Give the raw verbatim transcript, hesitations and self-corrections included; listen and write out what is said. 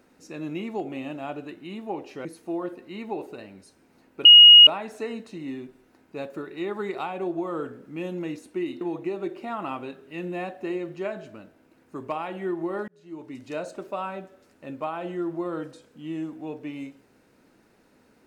And an evil man out of the evil treasure brings forth evil things. But I say to you that for every idle word men may speak, they will give account of it in that day of judgment. For by your words you will be justified, and by your words you will be